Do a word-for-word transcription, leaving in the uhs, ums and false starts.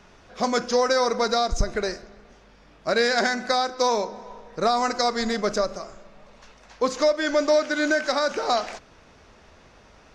हम चौड़े और बाजार संकड़े। अरे अहंकार तो रावण का भी नहीं बचा था, उसको भी मंदोदरी ने कहा था